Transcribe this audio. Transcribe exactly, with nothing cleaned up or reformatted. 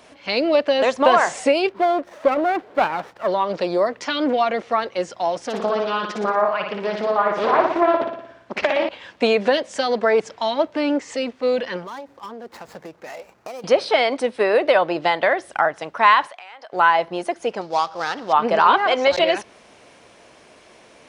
Hang with us. There's more. The Seafood Summer Fest along the Yorktown waterfront is also going on tomorrow. I can visualize life up. Okay? The event celebrates all things seafood and life on the Chesapeake Bay. In addition to food, there will be vendors, arts and crafts, and live music, so you can walk around and walk it yeah, off. Admission is